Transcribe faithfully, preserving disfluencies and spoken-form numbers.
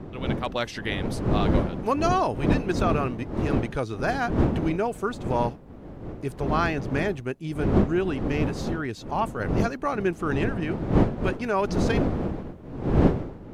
to win a couple extra games. Uh, go ahead. Well, no, we didn't miss out on him because of that. Do we know, first of all, if the Lions management even really made a serious offer at him? Yeah, they brought him in for an interview, but, you know, it's the same